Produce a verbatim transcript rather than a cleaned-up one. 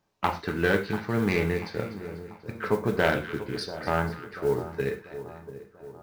After lurking for a minute, the crocodile took a sprint toward the